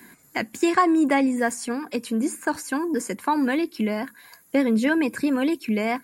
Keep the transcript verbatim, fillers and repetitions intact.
La pyramidalisation est une distorsion de cette forme moléculaire vers une géométrie moléculaire